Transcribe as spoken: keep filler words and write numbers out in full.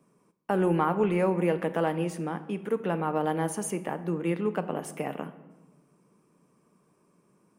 Alomar volia obrir el catalanisme i proclamava la necessitat d'obrir-lo cap a l'esquerra.